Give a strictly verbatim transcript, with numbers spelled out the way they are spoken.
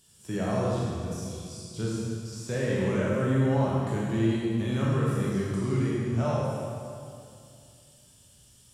theology. That's just say whatever you want. Could be any number of things, including health.